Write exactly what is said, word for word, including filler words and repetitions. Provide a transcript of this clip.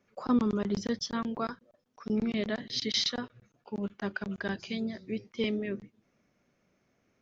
kwamamariza cyangwa kunywera Shisha ku butaka bwa Kenya bitemewe